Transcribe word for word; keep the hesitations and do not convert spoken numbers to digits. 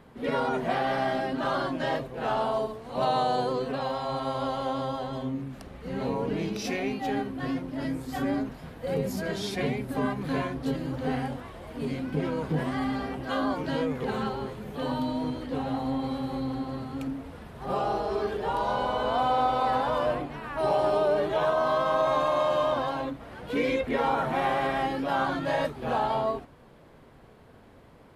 Your hand on that plow, hold on. The only change a man can stand is a shame from hand to hand. Keep your hand on the plow, hold on. Hold on, hold on. Keep your hand on that plow.